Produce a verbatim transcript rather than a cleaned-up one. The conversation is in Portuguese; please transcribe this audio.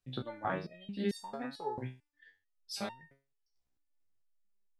e tudo mais, a gente só resolve, sabe?